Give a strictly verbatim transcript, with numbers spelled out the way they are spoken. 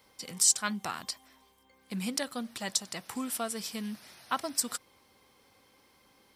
ins Strandbad. Im Hintergrund plätschert der Pool vor sich hin, ab und zu